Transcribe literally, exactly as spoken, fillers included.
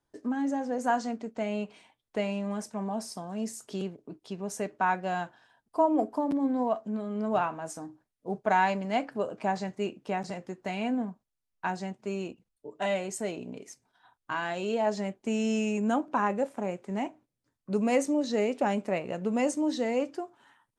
Mas às vezes a gente tem, tem umas promoções que, que você paga, como, como no, no, no Amazon, o Prime, né? Que, vo- que a gente, que a gente tendo, a gente. É isso aí mesmo. Aí a gente não paga frete, né? Do mesmo jeito, a entrega. Do mesmo jeito.